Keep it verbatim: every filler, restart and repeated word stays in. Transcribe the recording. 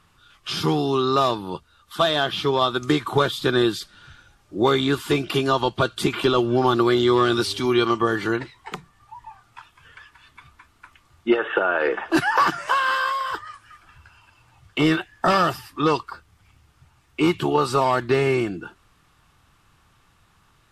True Love Fire Show. The big question is, were you thinking of a particular woman when you were in the studio, my brethren? Yes, I. In earth, look, it was ordained